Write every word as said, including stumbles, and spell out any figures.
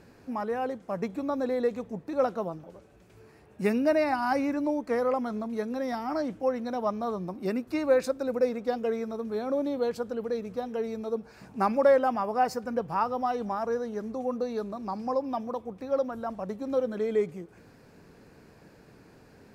മലയാളി പഠിക്കുന്ന നിലയിലേക്ക് കുട്ടികളൊക്കെ വന്നത്. എങ്ങനെയായിരുന്നു കേരളമെന്നും എങ്ങനെയാണ് ഇപ്പോൾ ഇങ്ങനെ വന്നതെന്നും എനിക്ക് ഈ വേഷത്തിൽ ഇവിടെ ഇരിക്കാൻ കഴിയുന്നതും വേണുവിന് ഈ വേഷത്തിൽ ഇവിടെ ഇരിക്കാൻ കഴിയുന്നതും നമ്മുടെ എല്ലാം അവകാശത്തിൻ്റെ ഭാഗമായി മാറിയത് എന്തുകൊണ്ട് എന്ന് നമ്മളും നമ്മുടെ കുട്ടികളുമെല്ലാം പഠിക്കുന്ന ഒരു നിലയിലേക്ക്